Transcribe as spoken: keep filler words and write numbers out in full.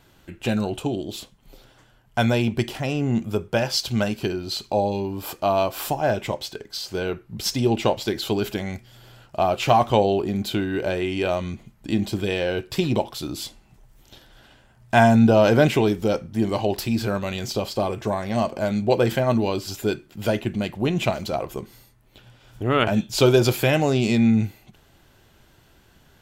general tools. And they became the best makers of uh, fire chopsticks. They're steel chopsticks for lifting uh, charcoal into a um, into their tea boxes. And uh, eventually, the, you know, the whole tea ceremony and stuff started drying up. And what they found was that they could make wind chimes out of them. Right. And so there's a family in